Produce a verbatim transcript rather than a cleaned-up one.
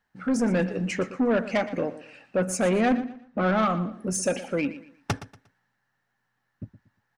imprisonment in Tripura capital, but Syed Bahram was set free.